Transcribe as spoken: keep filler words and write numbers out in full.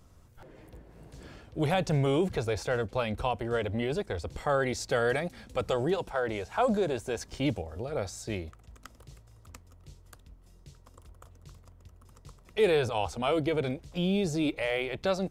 We had to move because they started playing copyrighted music. There's a party starting, but the real party is how good is this keyboard? Let us see. It is awesome. I would give it an easy A. It doesn't